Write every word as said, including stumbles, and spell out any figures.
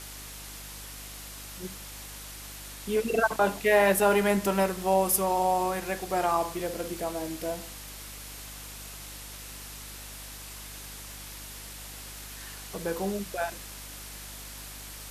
Gli verrà qualche esaurimento nervoso irrecuperabile praticamente. Vabbè, comunque.